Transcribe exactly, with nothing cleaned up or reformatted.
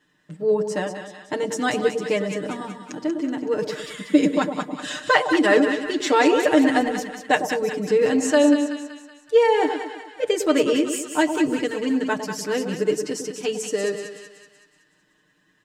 water, and then tonight he looked again and said, oh, I don't think that worked really well. But, you know, he tried, and, and that's all we can do. And so, yeah, it is what it is. I think we're going to win the battle slowly, but it's just a case of